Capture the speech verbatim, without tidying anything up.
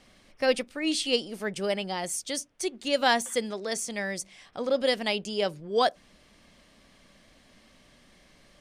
Coach, appreciate you for joining us, just to give us and the listeners a little bit of an idea of what